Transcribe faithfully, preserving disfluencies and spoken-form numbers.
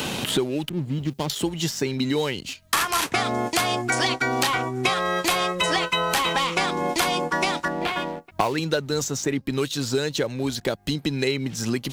Seu outro vídeo passou de cem milhões. Além da dança ser hipnotizante, a música Pimp Named Slick